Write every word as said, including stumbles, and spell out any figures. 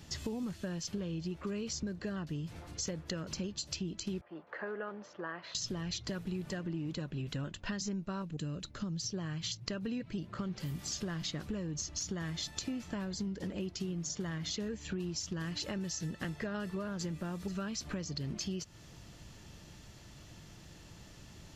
Former First Lady Grace Mugabe, said http colon slash slash www.pazimbabwe.com slash wp content slash uploads slash two thousand eighteen slash oh three slash Emerson Mnangagwa Zimbabwe Vice President. He